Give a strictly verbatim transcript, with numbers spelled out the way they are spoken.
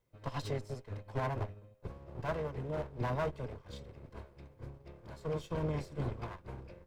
と走り続けて変わらない、誰よりも長い距離を走れるんだ、それを証明するには